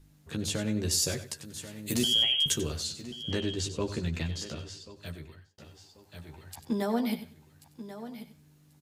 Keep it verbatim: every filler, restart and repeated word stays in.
Concerning this sect, it is to us that it is spoken against us everywhere. Everywhere. No one had. No one had.